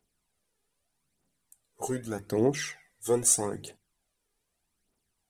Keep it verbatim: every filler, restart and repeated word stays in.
Rue de la Tanche, vingt-cinq